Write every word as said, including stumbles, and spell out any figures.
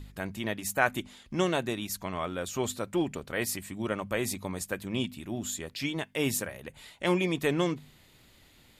Tantina di stati non aderiscono al suo statuto, tra essi figurano paesi come Stati Uniti, Russia, Cina e Israele. È un limite non